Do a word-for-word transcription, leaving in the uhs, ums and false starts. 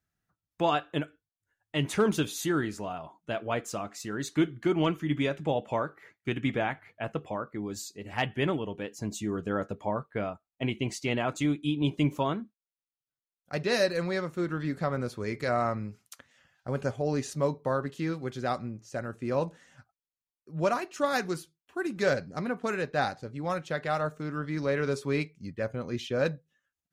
But in, in terms of series, Lyle, that White Sox series, good good one for you to be at the ballpark. Good to be back at the park. It was it had been a little bit since you were there at the park. Uh, anything stand out to you? Eat anything fun? I did, and we have a food review coming this week. Um, I went to Holy Smoke Barbecue, which is out in center field. What I tried was pretty good. I'm going to put it at that. So if you want to check out our food review later this week, you definitely should.